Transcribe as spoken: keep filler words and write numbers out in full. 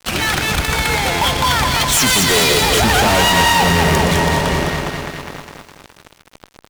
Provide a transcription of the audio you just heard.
Super Bowl twenty twenty-eight.